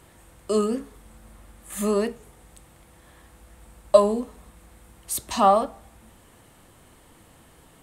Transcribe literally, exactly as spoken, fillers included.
U, wood. O, spout.